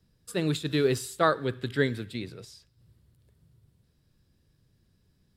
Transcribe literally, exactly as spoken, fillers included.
First thing we should do is start with the dreams of Jesus.